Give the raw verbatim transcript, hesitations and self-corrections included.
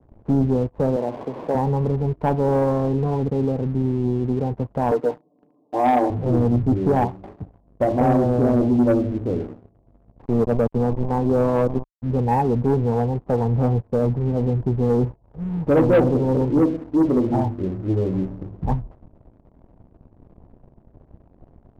fighe, eccetera. Questo, hanno presentato il nuovo trailer di, di Grand Theft Auto, Ah, eh, di sì, G T A. parlava del duemilaventisei. Sì, vabbè, fino a gennaio, di- gennaio, giugno, ma non so quando inizia il duemilaventisei. Però Fino al questo, duemilaventisei. io, io te l'ho Eh, visto, io te l'ho visto. eh.